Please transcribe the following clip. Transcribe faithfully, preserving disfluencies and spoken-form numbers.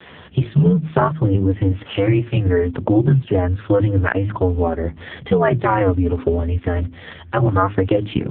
He smoothed softly with his hairy fingers the golden strands floating in the ice-cold water. "Till I die, O beautiful one," he said, "I will not forget you."